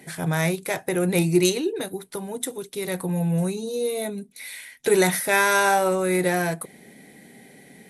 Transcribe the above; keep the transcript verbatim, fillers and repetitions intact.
Jamaica, pero Negril me gustó mucho porque era como muy em, relajado, era